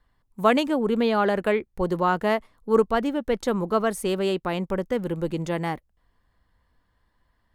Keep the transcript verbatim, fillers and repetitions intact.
வணிக உரிமையாளர்கள் பொதுவாக ஒரு பதிவுபெற்ற முகவர் சேவையைப் பயன்படுத்த விரும்புகின்றனர்.